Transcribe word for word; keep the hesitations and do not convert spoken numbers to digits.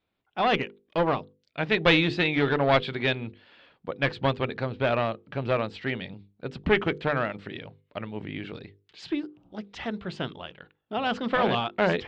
I like it overall. I think by you saying you're going to watch it again, what, next month when it comes out on comes out on streaming, it's a pretty quick turnaround for you on a movie usually. Just be like ten percent lighter. Not asking for all a right. lot. All right.